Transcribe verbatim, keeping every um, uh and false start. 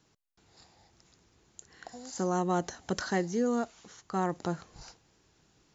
салават подходила в carpe